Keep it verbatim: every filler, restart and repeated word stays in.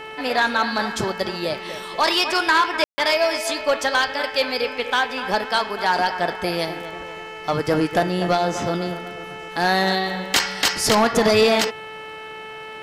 मेरा नाम मन चौधरी है और ये जो नाम दे रहे हो इसी को चला करके मेरे पिताजी घर का गुजारा करते हैं। अब जब इतनी बात सुनी सोच रहे हैं